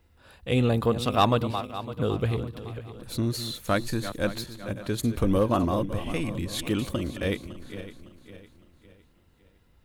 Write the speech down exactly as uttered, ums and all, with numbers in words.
af en eller anden grund, så rammer de noget behageligt. Jeg synes faktisk, at, at det sådan på en måde var en meget behagelig skildring af